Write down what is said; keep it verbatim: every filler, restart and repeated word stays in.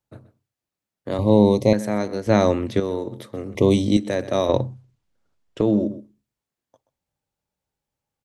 然后在萨拉戈萨，我们就从周一待到周五。